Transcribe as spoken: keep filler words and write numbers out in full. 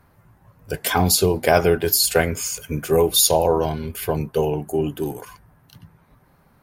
The council gathered its strength and drove Sauron from Dol Guldur.